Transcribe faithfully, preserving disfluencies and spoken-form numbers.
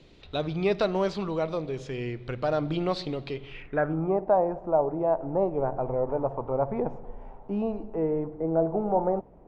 La viñeta no es un lugar donde se preparan vinos, sino que la viñeta es la orilla negra alrededor de las fotografías. Y eh, en algún momento